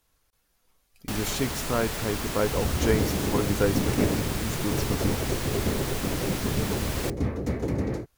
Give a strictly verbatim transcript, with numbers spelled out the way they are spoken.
Diese Schicksal teilte bald auch James infolge seines beginnenden Umsturzversuchs.